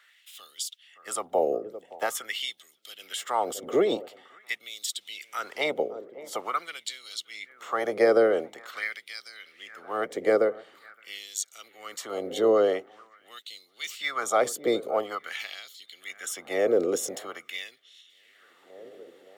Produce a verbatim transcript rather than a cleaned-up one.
First is a bold. That's in the Hebrew, but in the Strong's Greek, it means to be unable. So what I'm going to do as we pray together and declare together and read the word together is I'm going to enjoy working with you as I speak on your behalf. You can read this again and listen to it again.